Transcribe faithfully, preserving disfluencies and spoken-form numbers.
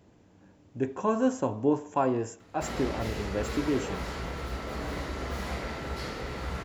The causes of both fires are still under investigation.